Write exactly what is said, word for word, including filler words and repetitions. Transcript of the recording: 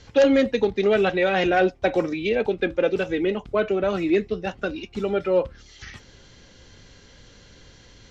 Actualmente continúan las nevadas en la alta cordillera con temperaturas de menos cuatro grados y vientos de hasta diez kilómetros